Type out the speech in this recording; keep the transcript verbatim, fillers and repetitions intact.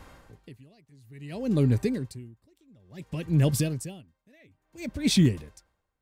If you like this video and learn a thing or two, clicking the like button helps out a ton. And hey, we appreciate it.